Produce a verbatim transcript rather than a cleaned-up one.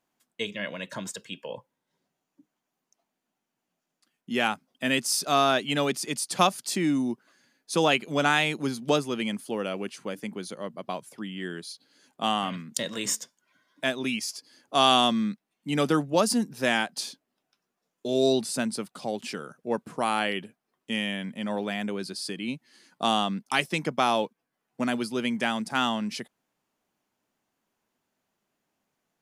ignorant when it comes to people. Yeah. And it's, uh, you know, it's, it's tough to, so like when I was, was living in Florida, which I think was about three years, um, at least, at least, um, you know, there wasn't that old sense of culture or pride in, in Orlando as a city. Um, I think about when I was living downtown Chicago.